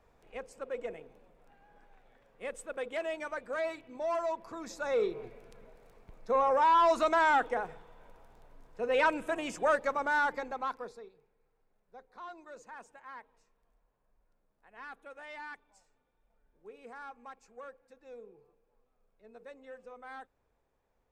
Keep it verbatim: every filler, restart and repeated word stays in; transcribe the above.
It's the beginning. It's the beginning of a great moral crusade to arouse America to the unfinished work of American democracy. The Congress has to act. And after they act, we have much work to do in the vineyards of America.